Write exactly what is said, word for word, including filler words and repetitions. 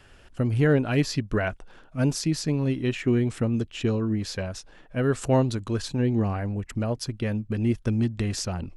From here an icy breath, unceasingly issuing from the chill recess, ever forms a glistening rime which melts again beneath the midday sun.